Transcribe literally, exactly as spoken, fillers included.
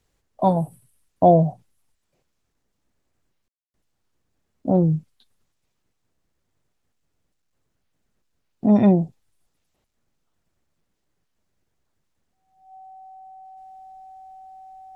어, 어, 응, 응, 응,